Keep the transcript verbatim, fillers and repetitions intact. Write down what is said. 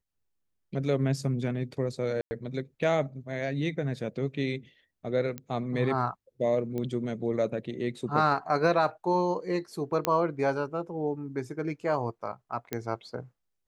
मतलब मैं समझा नहीं थोड़ा सा। मतलब क्या आप मैं ये कहना चाहते हो कि अगर आप मेरे हाँ पावर, वो जो मैं बोल रहा था कि एक सुपर। हाँ, अगर आपको एक सुपर पावर दिया जाता तो वो बेसिकली क्या होता आपके हिसाब से?